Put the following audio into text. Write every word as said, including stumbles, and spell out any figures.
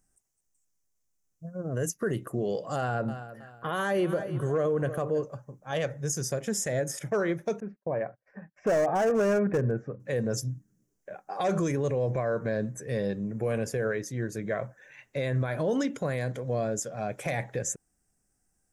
Oh, that's pretty cool. Um, I've grown a couple. I have. This is such a sad story about this plant. So I lived in this in this ugly little apartment in Buenos Aires years ago, and my only plant was a cactus.